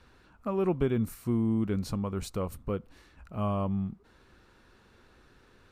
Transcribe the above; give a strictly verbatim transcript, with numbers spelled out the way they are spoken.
a little bit in food and some other stuff. But um,